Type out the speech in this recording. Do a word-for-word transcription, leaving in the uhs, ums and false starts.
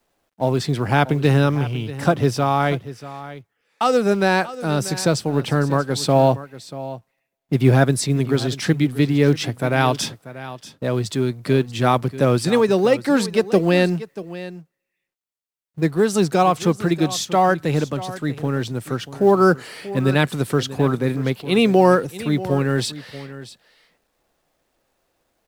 All these things were happening to him. He cut his eye. Other than that, uh, successful return, Marc Gasol. If you haven't seen the Grizzlies tribute video, check that out. They always do a good job with those. Anyway, the Lakers get the win. The Grizzlies got off to a pretty good start. They hit a bunch of three-pointers in the first quarter, and then after the first quarter, they didn't make any more three-pointers.